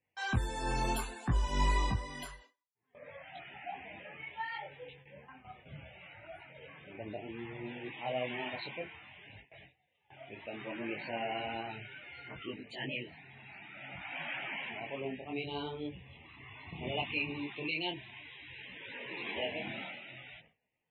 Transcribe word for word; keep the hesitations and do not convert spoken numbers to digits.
Magandang araw mga kasupot. Welcome po muli sa YouTube channel. Nakakulong po kami ng malalaking tulingan.